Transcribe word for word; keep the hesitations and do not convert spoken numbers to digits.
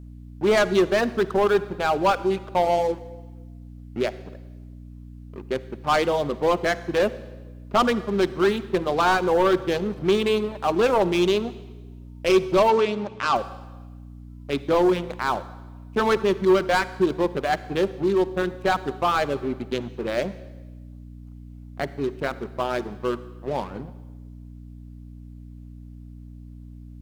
we have the events recorded to now what we call the Exodus. It gets the title in the book, Exodus, coming from the Greek and the Latin origins, meaning, a literal meaning, a going out. A going out. Turn with me, if you would, back to the book of Exodus. We will turn to chapter five as we begin today. Exodus chapter five and verse one.